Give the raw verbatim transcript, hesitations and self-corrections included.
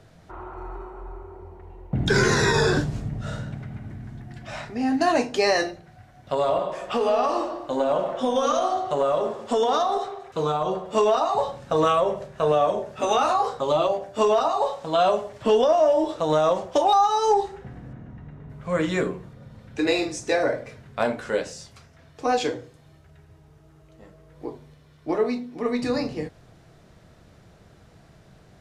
Man, not again. Hello? Hello? Hello? Hello? Hello? Hello? Hello? Hello? Hello? Hello? Hello? Hello? Hello? Hello? Hello? Hello? Hello? Who are you? The name's Derek. I'm Chris. Pleasure. Yeah. What, what are we what are we doing here?